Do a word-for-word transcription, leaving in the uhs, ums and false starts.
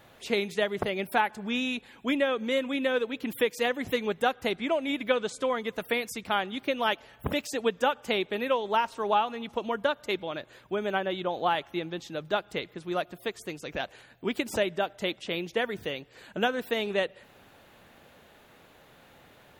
changed everything. In fact, we we know, men, we know that we can fix everything with duct tape. You don't need to go to the store and get the fancy kind. You can, like, fix it with duct tape, and it'll last for a while, and then you put more duct tape on it. Women, I know you don't like the invention of duct tape because we like to fix things like that. We can say duct tape changed everything. Another thing that